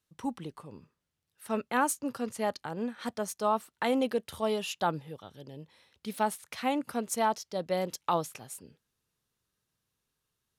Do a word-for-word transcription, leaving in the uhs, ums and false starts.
Publikum. Vom ersten Konzert an hat das Dorf einige treue Stammhörerinnen, die fast kein Konzert der Band auslassen.